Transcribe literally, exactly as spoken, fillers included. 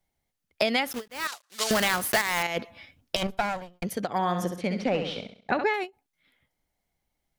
And that's without going outside and falling into the arms of temptation. Okay?